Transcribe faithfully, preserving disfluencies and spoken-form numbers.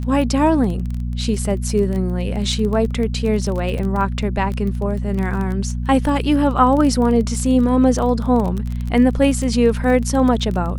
"Why, darling," she said soothingly as she wiped her tears away and rocked her back and forth in her arms. "I thought you have always wanted to see Mama's old home and the places you have heard so much about.